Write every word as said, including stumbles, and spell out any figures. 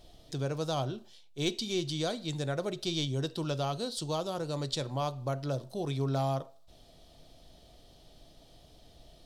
வருவதால் ஏடிஏஜிஐ இந்த நடவடிக்கையை எடுத்துள்ளதாக சுகாதார அமைச்சர் மார்க் பட்லர் கூறியுள்ளார்.